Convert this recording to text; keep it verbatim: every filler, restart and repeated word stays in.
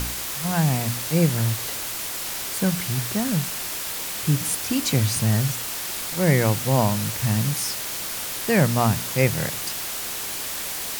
My favorite. So Pete does. Pete's teacher says, wear your long pants. They're my favorite.